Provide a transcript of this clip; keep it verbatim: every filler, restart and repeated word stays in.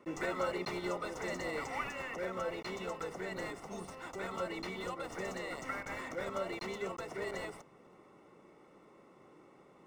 Wenn man die Million befindet, wenn man die Million befindet, Fuß, wenn man die Million befindet, wenn man die Million befindet.